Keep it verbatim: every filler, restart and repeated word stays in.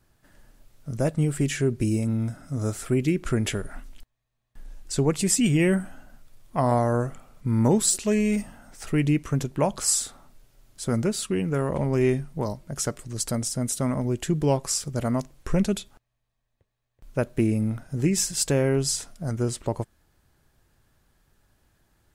That new feature being the three D printer. So what you see here are mostly three D printed blocks. So in this screen there are only, well, except for the sandstone, only two blocks that are not printed. That being these stairs and this block of